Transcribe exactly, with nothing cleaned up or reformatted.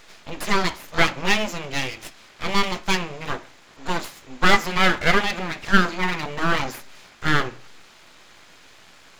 until it's like names engaged. And then the thing, you know, goes buzzing out. I don't even recall hearing a noise. Um,